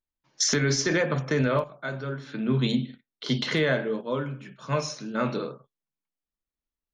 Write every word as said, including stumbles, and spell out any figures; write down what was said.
C'est le célèbre ténor Adolphe Nourrit qui créa le rôle du prince Lindor.